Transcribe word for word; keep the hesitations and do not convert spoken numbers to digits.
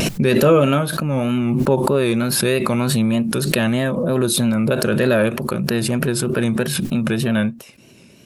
De todo, ¿no? Es como un poco de, no sé, de conocimientos que han ido evolucionando a través de la época, entonces siempre es súper impers- impresionante.